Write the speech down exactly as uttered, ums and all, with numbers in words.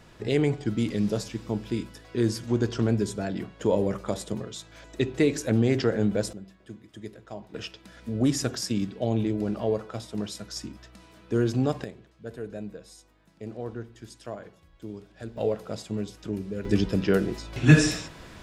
Aiming to be industry complete is with a tremendous value to our customers. It takes a major investment to, to get accomplished. We succeed only when our customers succeed. There is nothing better than this in order to strive to help our customers through their digital journeys. Let's